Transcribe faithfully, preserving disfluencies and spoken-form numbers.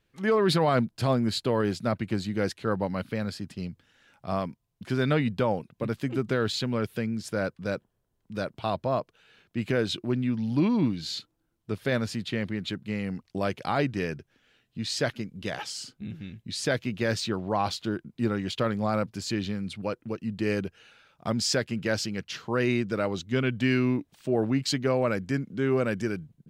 The only reason why I'm telling this story is not because you guys care about my fantasy team, um, because I know you don't, but I think that there are similar things that that that pop up. Because when you lose the fantasy championship game like I did, you second guess. Mm-hmm. You second guess your roster, you know, your starting lineup decisions, what what you did. I'm second guessing a trade that I was going to do four weeks ago and I didn't do, and I did a